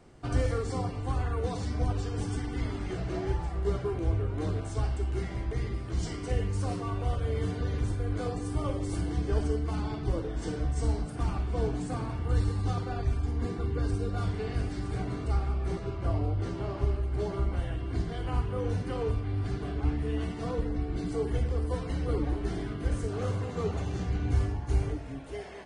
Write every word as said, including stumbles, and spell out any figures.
Dinner's on fire while she watches T V. If you ever wonder what it's like to be me, she takes all my money and leaves me no smokes. Yells at my buddies and insults my folks. I'm breaking my back, doing the best that I can. Every time for the dog and the quarter man. And I'm no dope, but I can't go. So hit the fucking road, this is the road.